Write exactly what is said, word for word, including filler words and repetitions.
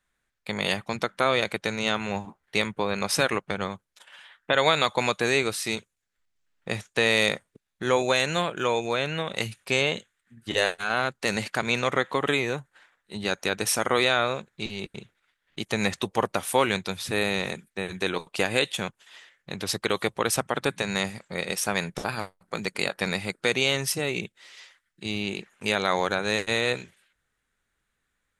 que me hayas contactado ya que teníamos tiempo de no hacerlo, pero, pero bueno, como te digo, sí, este, lo bueno, lo bueno es que ya tenés camino recorrido, y ya te has desarrollado y, y tenés tu portafolio, entonces, de, de lo que has hecho. Entonces creo que por esa parte tenés eh, esa ventaja, pues, de que ya tenés experiencia y, y, y a la hora de,